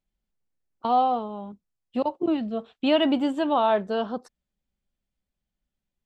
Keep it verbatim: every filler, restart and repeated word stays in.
Aa, yok muydu? Bir ara bir dizi vardı.